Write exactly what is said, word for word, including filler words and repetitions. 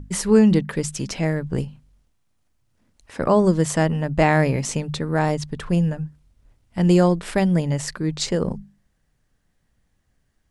This wounded Christie terribly, for all of a sudden a barrier seemed to rise between them, and the old friendliness grew chilled.